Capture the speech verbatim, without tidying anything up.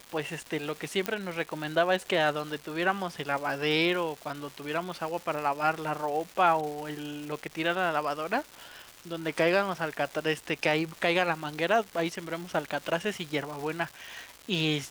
pues este lo que siempre nos recomendaba es que a donde tuviéramos el lavadero, cuando tuviéramos agua para lavar la ropa o el, lo que tira la lavadora, donde caigan los alcatraces, este, que ahí caiga la manguera, ahí sembramos alcatraces y hierbabuena. Y